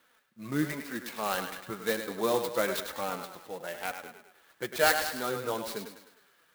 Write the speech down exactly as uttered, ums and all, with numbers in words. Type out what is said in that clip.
moving through time to prevent the world's greatest crimes before they happen. But Jack's no-nonsense